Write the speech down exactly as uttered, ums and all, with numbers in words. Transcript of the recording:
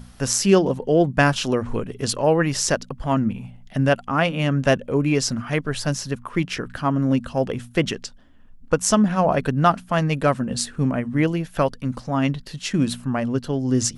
the seal of old bachelorhood is already set upon me, and that I am that odious and hypersensitive creature commonly called a fidget, but somehow I could not find the governess whom I really felt inclined to choose for my little Lizzie.